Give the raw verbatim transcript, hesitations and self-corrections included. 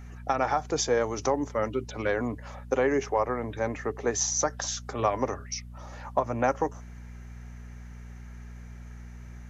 And I have to say I was dumbfounded to learn that Irish Water intends to replace six kilometres of a network